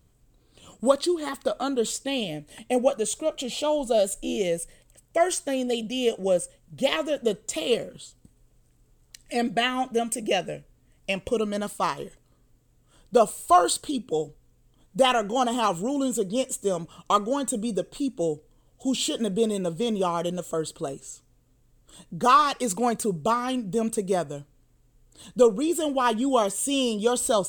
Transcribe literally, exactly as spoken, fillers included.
What you have to understand and what the scripture shows us is, first thing they did was gather the tares and bound them together and put them in a fire. The first people that are going to have rulings against them are going to be the people who shouldn't have been in the vineyard in the first place. God is going to bind them together. The reason why you are seeing yourself